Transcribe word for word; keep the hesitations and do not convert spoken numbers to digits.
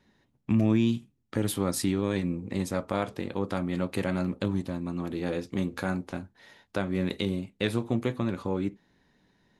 muy persuasivo en esa parte, o también lo que eran las, uy, las manualidades, me encanta. También eh, eso cumple con el Hobbit,